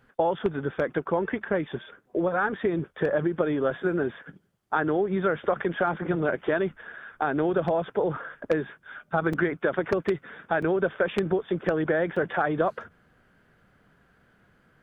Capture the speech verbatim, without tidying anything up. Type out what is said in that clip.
Also the defective concrete crisis. What I'm saying to everybody listening is, I know you are stuck in traffic in Letterkenny. I know the hospital is having great difficulty. I know the fishing boats in Killybegs are tied up.